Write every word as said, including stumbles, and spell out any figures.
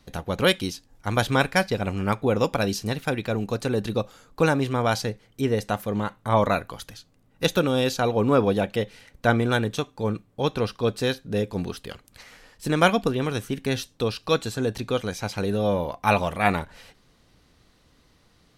Beta cuatro equis. Ambas marcas llegaron a un acuerdo para diseñar y fabricar un coche eléctrico con la misma base y de esta forma ahorrar costes. Esto no es algo nuevo, ya que también lo han hecho con otros coches de combustión. Sin embargo, podríamos decir que estos coches eléctricos les ha salido algo rana.